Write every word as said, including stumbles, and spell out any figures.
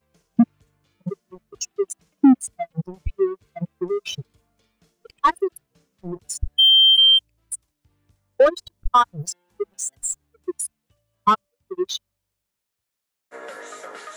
which gives peace and impure calculation. It has its roots. Forced partners with the sensitivities of calculation.